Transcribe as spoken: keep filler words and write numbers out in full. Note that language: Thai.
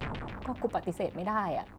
ก็กูปฏิเสธไม่ได้อะ